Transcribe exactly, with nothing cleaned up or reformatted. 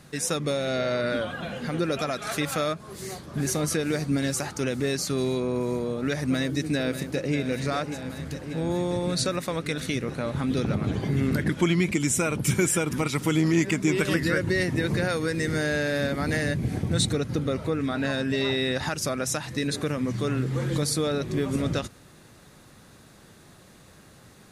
الإصابة الحمد لله طلعت خفيفة، ليسونسيال الواحد ماني صحته لاباس، والواحد ماني بديتنا في التأهيل رجعت، وإن شاء الله فما كان الخير وكا الحمد لله. معناها هاك البوليميك اللي صارت صارت برشا بوليميك أنت دخلك شوية باهدي وكا، وأني معناها نشكر الطب الكل معناها اللي حرصوا على صحتي، نشكرهم الكل كسوا طبيب المنتخب.